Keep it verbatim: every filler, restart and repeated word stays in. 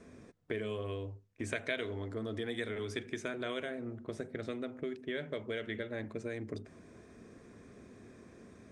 Pero quizás, claro, como que uno tiene que reducir quizás la hora en cosas que no son tan productivas para poder aplicarlas en cosas importantes.